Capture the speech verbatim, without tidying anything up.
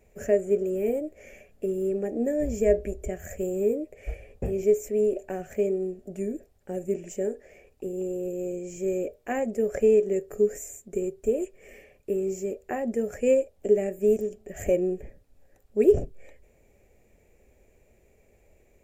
brésilienne et maintenant j'habite à Rennes et je suis à Rennes deux, à Vulgin, et j'ai adoré le cours d'été et j'ai adoré la ville de Rennes. Oui.